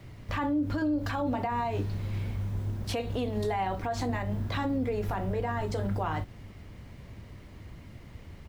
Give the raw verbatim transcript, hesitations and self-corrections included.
ท่านเพิ่งเข้ามาได้เช็คอินแล้วเพราะฉะนั้นท่านรีฟันไม่ได้จนกว่า